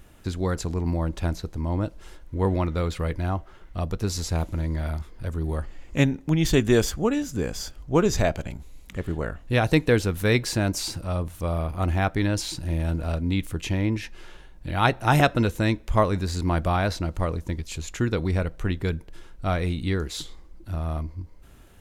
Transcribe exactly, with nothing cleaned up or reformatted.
This is where it's a little more intense at the moment. We're one of those right now, uh, but this is happening uh, everywhere. And when you say this, what is this? What is happening everywhere? Yeah, I think there's a vague sense of uh, unhappiness and a need for change. You know, I, I happen to think, partly this is my bias, and I partly think it's just true, that we had a pretty good uh, eight years. Um,